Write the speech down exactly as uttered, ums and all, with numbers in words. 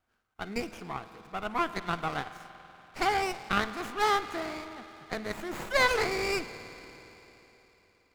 A niche market, but a market nonetheless. Hey, I'm just ranting, and this is silly.